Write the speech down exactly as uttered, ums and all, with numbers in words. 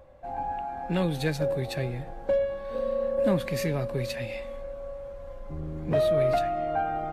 ना उस जैसा कोई चाहिए, ना उसके सिवा कोई चाहिए, बस वही चाहिए।